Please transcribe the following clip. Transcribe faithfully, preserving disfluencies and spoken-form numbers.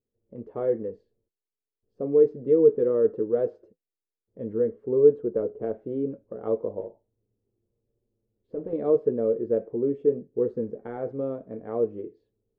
and tiredness. Some ways to deal with it are to rest and drink fluids without caffeine or alcohol. Something else to note is that pollution worsens asthma and allergies.